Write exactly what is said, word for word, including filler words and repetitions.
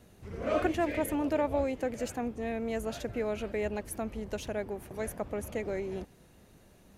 Ukończyłam klasę mundurową i to gdzieś tam mnie zaszczepiło, żeby jednak wstąpić do szeregów Wojska Polskiego i